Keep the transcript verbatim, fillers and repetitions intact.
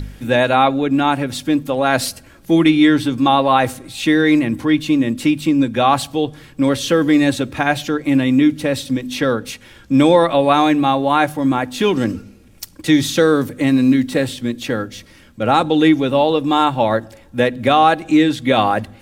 that I would not have spent the last forty years of my life sharing and preaching and teaching the gospel, nor serving as a pastor in a New Testament church, nor allowing my wife or my children to serve in a New Testament church. But I believe with all of my heart that God is God.